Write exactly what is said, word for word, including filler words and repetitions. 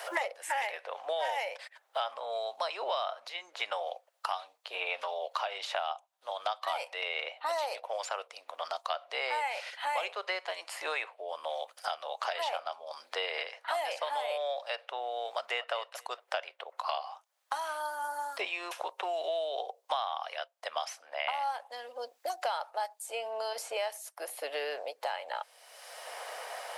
ったんですけれども、はいはい、あのまあ、要は人事の関係の会社の中で、はい、人事コンサルティングの中で、はいはい、割とデータに強い方の、あの会社なもんで、はい、なんでその、はいえっとまあ、データを作ったりとかあっていうことを、まあ、やってますね。あなるほど。なんかマッチングしやすくするみたいな。